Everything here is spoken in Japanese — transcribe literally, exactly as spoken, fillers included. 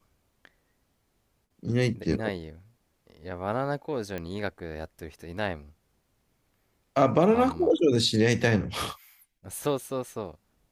いないっでていうか。いないよ。いや、バナナ工場に医学やってる人いないもん。あ、バナナ工あんま。場で知り合いたいの？そうそうそう。